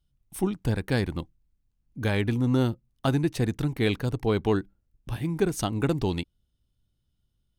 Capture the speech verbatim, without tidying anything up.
Full തിരക്കായിരുന്നു, ഗൈഡിൽ നിന്ന് അതിന്റെ ചരിത്രം കേൾക്കാതെ പോയപ്പോൾ ഭയങ്കര സങ്കടം തോന്നി.